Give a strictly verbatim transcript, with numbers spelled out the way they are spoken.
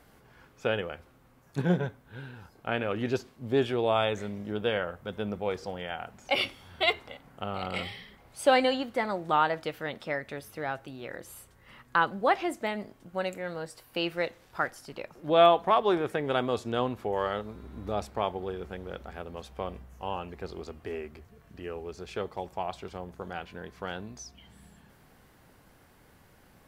So anyway, I know, you just visualize and you're there, but then the voice only adds. uh, so I know you've done a lot of different characters throughout the years. Uh, what has been one of your most favorite parts to do? Well, probably the thing that I'm most known for, and thus probably the thing that I had the most fun on because it was a big deal, was a show called Foster's Home for Imaginary Friends.